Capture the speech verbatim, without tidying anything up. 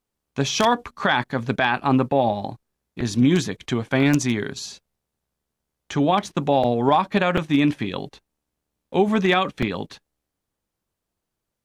The sharp crack of the bat on the ball is music to a fan's ears. To watch the ball rocket out of the infield, over the outfield,